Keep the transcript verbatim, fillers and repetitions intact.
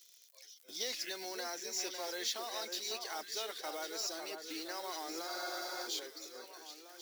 یک نمونه از این سفارش ها آنکه یک ابزار خبررسانی بینام آنلاین شد.